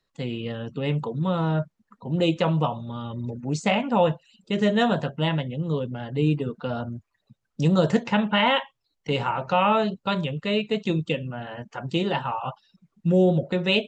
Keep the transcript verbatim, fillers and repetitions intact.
thì ờ, tụi em cũng ờ, cũng đi trong vòng ờ, một buổi sáng thôi. Chứ thế nếu mà thật ra mà những người mà đi được ờ, những người thích khám phá thì họ có có những cái cái chương trình mà thậm chí là họ mua một cái vé